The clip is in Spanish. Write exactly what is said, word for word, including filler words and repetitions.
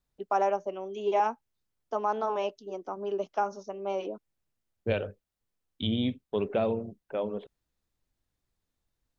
mil palabras en un día, tomándome quinientos mil descansos en medio. Claro. Y por cada, un- cada uno